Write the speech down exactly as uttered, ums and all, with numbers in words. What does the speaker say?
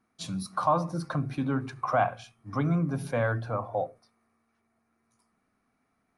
Conditions caused the computer to crash, bringing the fair to a halt.